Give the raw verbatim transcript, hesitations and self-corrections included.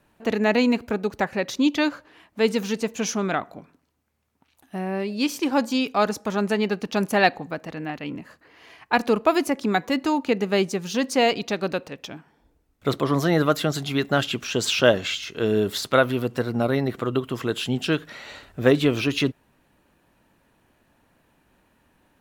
weterynaryjnych produktach leczniczych wejdzie w życie w przyszłym roku. Jeśli chodzi o rozporządzenie dotyczące leków weterynaryjnych. Artur, powiedz, jaki ma tytuł, kiedy wejdzie w życie i czego dotyczy. Rozporządzenie dwa tysiące dziewiętnaście przez sześć w sprawie weterynaryjnych produktów leczniczych wejdzie w życie